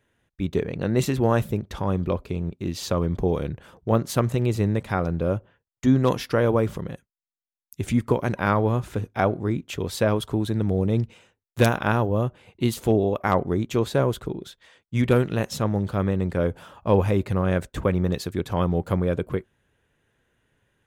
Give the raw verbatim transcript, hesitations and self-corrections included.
be doing. And this is why I think time blocking is so important. Once something is in the calendar, do not stray away from it. If you've got an hour for outreach or sales calls in the morning, that hour is for outreach or sales calls. You don't let someone come in and go, oh, hey, can I have twenty minutes of your time, or can we have a quick